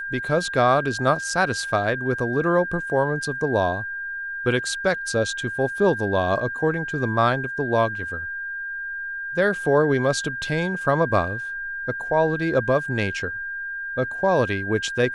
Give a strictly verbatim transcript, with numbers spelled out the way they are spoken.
Because God is not satisfied with a literal performance of the law, but expects us to fulfill the law according to the mind of the lawgiver. Therefore we must obtain from above a quality above nature, a quality which they